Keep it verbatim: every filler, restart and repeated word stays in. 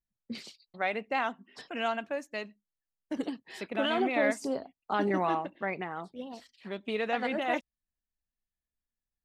Write it down. Put it on a post-it. Stick it Put on it your on mirror. A post-it on your wall right now. Yeah. Repeat it every day.